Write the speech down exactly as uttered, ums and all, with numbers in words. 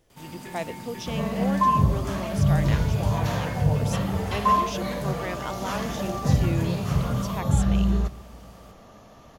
Do you do private coaching, or do you really want to start an actual online course? My mentorship program allows you to text me.